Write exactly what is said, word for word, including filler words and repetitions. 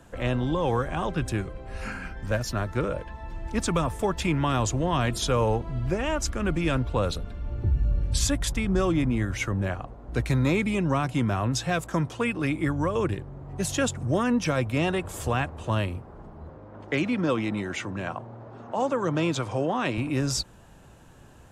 and lower altitude. That's not good. It's about fourteen miles wide, so that's going to be unpleasant. sixty million years from now, the Canadian Rocky Mountains have completely eroded. It's just one gigantic flat plain. eighty million years from now, all that remains of Hawaii is